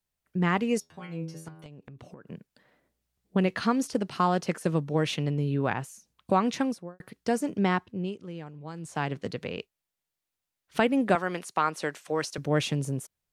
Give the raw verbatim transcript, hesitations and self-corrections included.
Maddie is pointing to something important. When it comes to the politics of abortion in the U S, Guangcheng's work doesn't map neatly on one side of the debate. Fighting government-sponsored forced abortions in